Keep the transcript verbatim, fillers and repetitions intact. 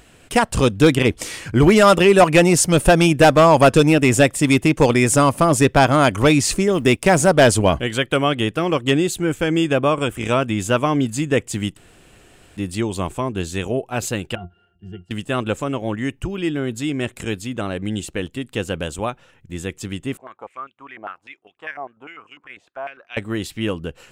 quatre degrés. Louis-André, l'organisme Famille d'abord, va tenir des activités pour les enfants et parents à Gracefield et Casabazois. Exactement, Gaétan. L'organisme Famille d'abord offrira des avant-midi d'activités dédiées aux enfants de zéro à cinq ans. Les activités anglophones auront lieu tous les lundis et mercredis dans la municipalité de Casabazois. Des activités francophones tous les mardis au quarante-deux rue principale à Gracefield.